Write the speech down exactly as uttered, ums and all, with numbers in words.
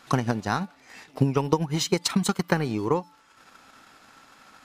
사건의 현장, 궁정동 회식에 참석했다는 이유로